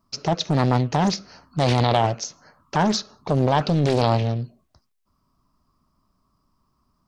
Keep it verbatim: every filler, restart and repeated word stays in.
estats fonamentals degenerats, tals com l'àtom d'hidrogen.